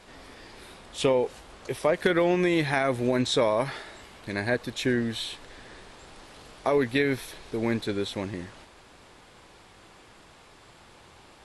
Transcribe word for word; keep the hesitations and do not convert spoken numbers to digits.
So if I could only have one saw and I had to choose, I would give the win to this one here.